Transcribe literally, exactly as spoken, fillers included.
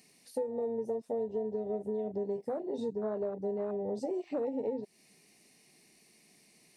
Seulement, mes enfants ils viennent de revenir de l'école, je dois leur donner à manger.